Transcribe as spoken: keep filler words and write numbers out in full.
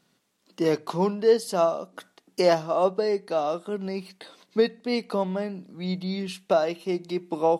Der Kunde sagt, er habe gar nicht mitbekommen, wie die Speiche gebrochen